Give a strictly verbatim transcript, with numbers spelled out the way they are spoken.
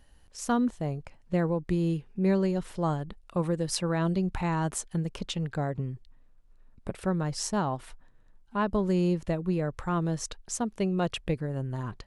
Some think there will be merely a flood over the surrounding paths and the kitchen garden. But for myself, I believe that we are promised something much bigger than that.